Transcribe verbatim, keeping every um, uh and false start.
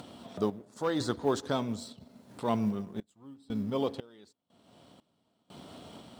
The phrase, of course, comes from its roots in military.